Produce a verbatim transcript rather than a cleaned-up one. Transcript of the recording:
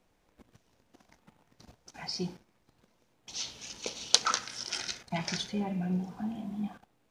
Así. Ya que estoy armando, madre mía.